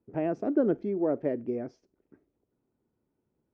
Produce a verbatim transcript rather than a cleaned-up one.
past. I've done a few where I've had guests.